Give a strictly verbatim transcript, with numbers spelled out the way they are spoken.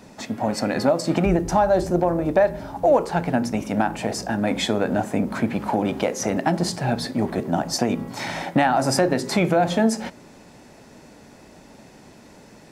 Touching points on it as well, so you can either tie those to the bottom of your bed or tuck it underneath your mattress and make sure that nothing creepy crawly gets in and disturbs your good night's sleep. Now, as I said, there's two versions.